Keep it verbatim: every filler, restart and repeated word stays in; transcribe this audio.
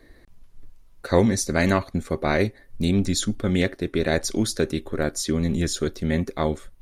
Kaum ist Weihnachten vorbei, nehmen die Supermärkte bereits Osterdekorationen in ihr Sortiment auf.